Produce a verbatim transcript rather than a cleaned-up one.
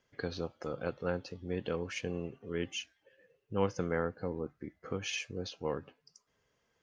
Because of the Atlantic mid-ocean ridge, North America would be pushed westward.